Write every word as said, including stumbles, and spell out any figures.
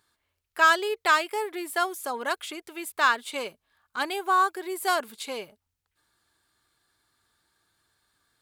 કાલી tiger reserve સંરક્ષિત વિસ્તાર છે અને વાઘ રિઝર્વ છે.